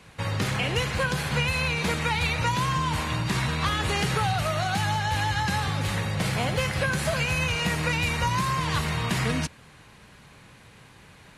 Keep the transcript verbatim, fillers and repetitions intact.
And it will feed the baby as it grows. And it will sweet baby.